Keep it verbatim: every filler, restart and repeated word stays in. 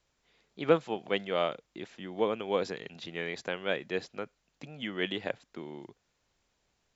even for when you are if you want to work as an engineer next time right there's nothing you really have to